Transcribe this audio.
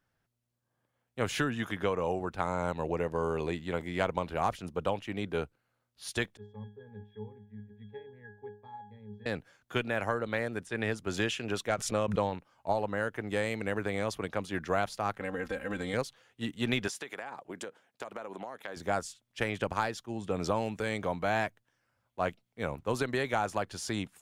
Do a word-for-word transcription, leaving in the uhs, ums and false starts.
you know, sure, you could go to overtime or whatever. You know, you got a bunch of options, but don't you need to stick to something and show it? If you, if you came here and quit five games in, couldn't that hurt a man that's in his position, just got snubbed on All-American game and everything else when it comes to your draft stock and everything, everything else? You, you need to stick it out. We t- talked about it with Mark. He's got changed up high schools, done his own thing, gone back. Like, you know, those N B A guys like to see